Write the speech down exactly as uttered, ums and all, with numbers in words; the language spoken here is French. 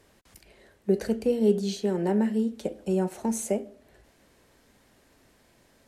Le traité est rédigé en amharique et en français.